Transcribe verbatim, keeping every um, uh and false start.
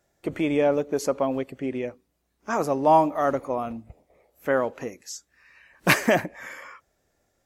Wikipedia, I looked this up on Wikipedia. That was a long article on feral pigs.